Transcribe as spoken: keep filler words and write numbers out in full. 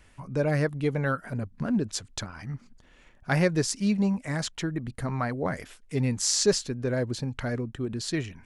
that I have given her an abundance of time, I have this evening asked her to become my wife and insisted that I was entitled to a decision.